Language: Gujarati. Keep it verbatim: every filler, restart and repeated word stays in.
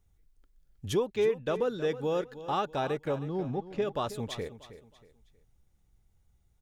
જો કે, ડબલ લેગ વર્ક આ કાર્યક્રમનું મુખ્ય પાસું છે.